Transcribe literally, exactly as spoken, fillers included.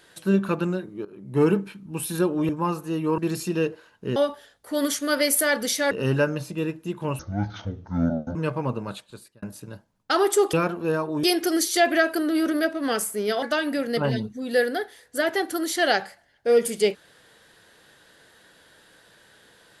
kadını görüp bu size uymaz diye yorum birisiyle e, O konuşma vesaire dışarı eğlenmesi gerektiği konusunda çok yorum yapamadım açıkçası kendisine. ama çok Uyar veya uy yeni tanışacağı bir hakkında yorum yapamazsın ya. Oradan görünebilen Aynen. huylarını zaten tanışarak ölçecek.